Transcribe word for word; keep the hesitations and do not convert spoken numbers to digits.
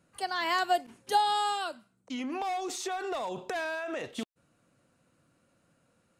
Can I have a dog? Emotional damage.